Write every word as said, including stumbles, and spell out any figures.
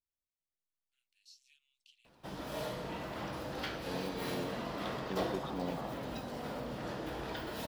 予約可能な。